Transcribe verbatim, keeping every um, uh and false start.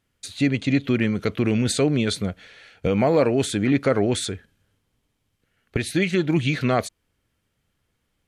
с теми территориями, которые мы совместно, малороссы, великороссы, представители других наций.